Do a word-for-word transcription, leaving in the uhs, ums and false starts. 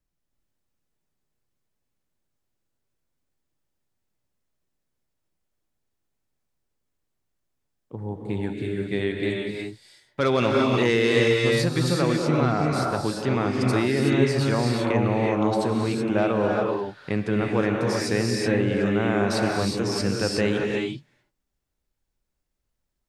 Ok, ok, ok, ok. Pero bueno, eh, no sé si has visto las últimas, las últimas. Estoy en una decisión que no, no estoy muy claro entre una cuarenta sesenta y una cincuenta sesenta Ti.